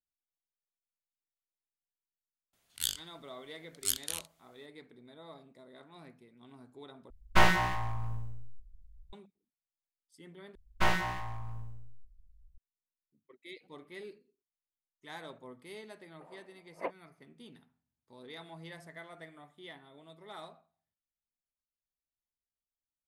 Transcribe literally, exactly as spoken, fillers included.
No, no, pero habría que primero, habría que primero encargarnos de que no nos descubran por... Simplemente... ¿Por qué, por qué el... Claro, ¿por qué la tecnología tiene que ser en Argentina? Podríamos ir a sacar la tecnología en algún otro lado.